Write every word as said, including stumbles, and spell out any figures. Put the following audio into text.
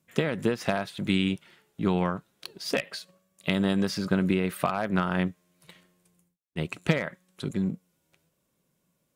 there, this has to be your six. And then this is going to be a five nine naked pair. So we can